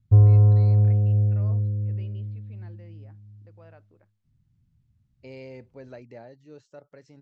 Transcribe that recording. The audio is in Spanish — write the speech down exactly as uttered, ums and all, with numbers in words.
le entreguen registros de inicio y final de día, de cuadratura? Eh, pues la idea es yo estar presente